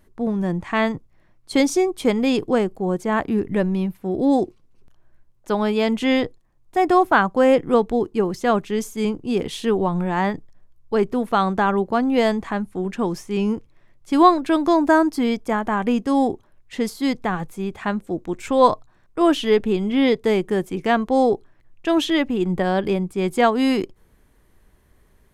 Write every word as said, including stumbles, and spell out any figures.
不能贪，全心全力为国家与人民服务。总而言之，再多法规若不有效执行也是枉然，为杜防大陆官员贪腐丑行，期望中共当局加大力度，持续打击贪腐不辍，落实平日对各级干部重视品德廉洁教育，